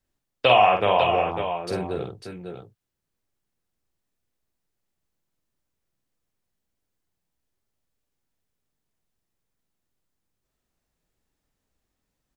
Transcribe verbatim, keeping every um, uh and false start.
对啊，对啊，对啊，对啊，真的真的。